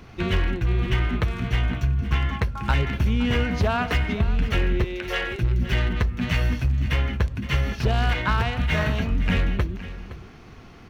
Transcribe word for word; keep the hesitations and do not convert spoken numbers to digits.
I feel just being just I thank you